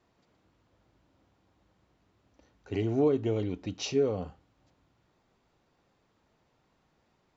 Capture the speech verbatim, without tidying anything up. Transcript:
кривой говорю ты че